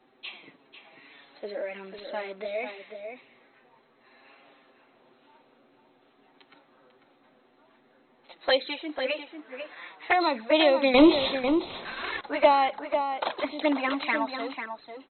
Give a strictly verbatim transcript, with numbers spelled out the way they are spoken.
Says it right on the side there. PlayStation three. For my video games, we got we got. This is gonna be on the channel soon.